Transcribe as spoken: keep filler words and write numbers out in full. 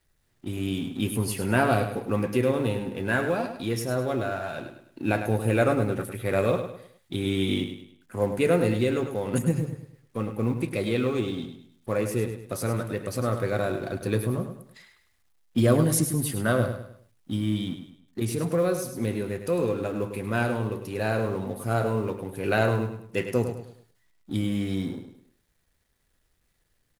y, y funcionaba. Lo metieron en, en agua y esa agua la, la congelaron en el refrigerador y rompieron el hielo con, con, con un picayelo y por ahí se pasaron, a- le pasaron a pegar al, al teléfono y aún así funcionaba. Y le hicieron pruebas medio de todo. Lo, lo quemaron, lo tiraron, lo mojaron, lo congelaron, de todo. Y